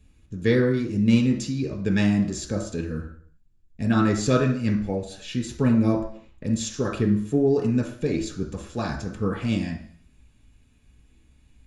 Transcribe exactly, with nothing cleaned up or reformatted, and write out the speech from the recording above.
The very inanity of the man disgusted her, and on a sudden impulse she sprang up and struck him full in the face with the flat of her hand.